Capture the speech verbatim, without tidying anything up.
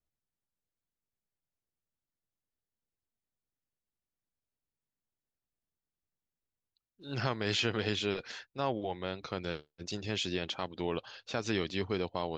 那没事没事，那我们可能今天时间也差不多了，下次有机会的话，我